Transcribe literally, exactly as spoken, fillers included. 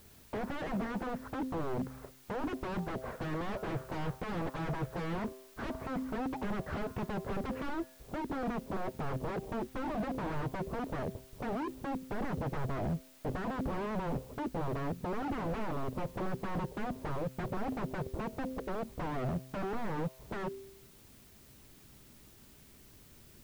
Other available sleep aids. Add a bed that's firmer or softer on either side, helps you sleep at a comfortable temperature. Sleep Beauty Smart Bed lets you individualize your comfort, so you sleep better together. The Better Brand Sleep Leader, number one in customer satisfaction with mattresses purchased in store. And now,